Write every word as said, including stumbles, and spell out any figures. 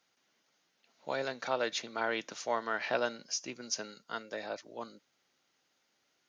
While in college he married the former Helen Stevenson and they had one daughter.